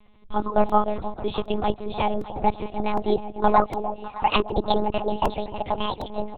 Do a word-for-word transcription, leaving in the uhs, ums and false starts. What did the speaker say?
All who are fathers, the shifting lights and shadows, restless analyses, morose, for at the beginning of the twentieth century, the Copernican